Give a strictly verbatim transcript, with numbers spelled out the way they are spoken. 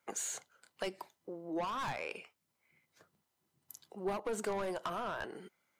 things. Like, why? What was going on?